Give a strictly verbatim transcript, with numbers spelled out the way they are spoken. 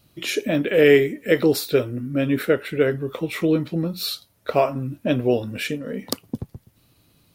H and A Eggleston manufactured agricultural implements, cotton, and woolen machinery.